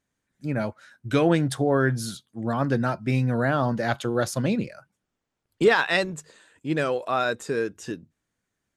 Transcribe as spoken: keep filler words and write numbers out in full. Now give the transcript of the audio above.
you know, going towards Ronda not being around after WrestleMania. Yeah. And, you know, uh, to, to